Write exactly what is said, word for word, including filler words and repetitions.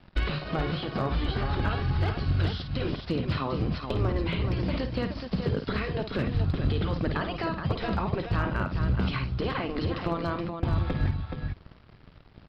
Weiß ich jetzt auch nicht. Ab bestimmt zehntausend. In meinem Handy sind es jetzt dreihundertfünf. Geht los mit Annika und hört auf mit Zahnarzt. Wie heißt der eigentlich mit Vornamen?